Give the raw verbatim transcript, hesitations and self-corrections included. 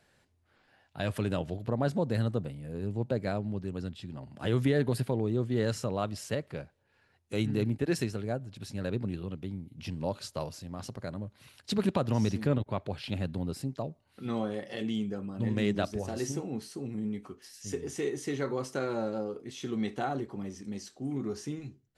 Aí eu falei, não, vou comprar mais moderna também. Eu vou pegar o modelo mais antigo, não. Aí eu vi, igual você falou, eu vi essa lave seca. Eu ainda me interessei, tá ligado? Tipo assim, ela é bem bonitona, bem de inox e tal, assim, massa pra caramba. Tipo aquele padrão Sim. americano, com a portinha redonda assim e tal. Não, é, é linda, mano. No é meio linda. da Os porta. Os detalhes assim. são, são únicos. Você já gosta estilo metálico, mais, mais escuro, assim?